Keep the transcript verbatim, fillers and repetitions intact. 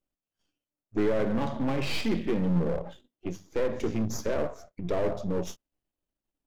They are not my sheep anymore, he said to himself without no